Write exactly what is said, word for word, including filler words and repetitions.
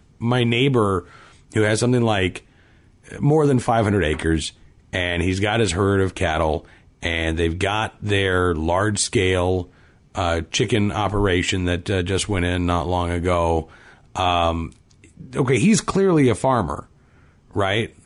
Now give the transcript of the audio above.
my neighbor who has something like more than five hundred acres, and he's got his herd of cattle, and they've got their large-scale uh, chicken operation that uh, just went in not long ago. Um, okay, he's clearly a farmer, right?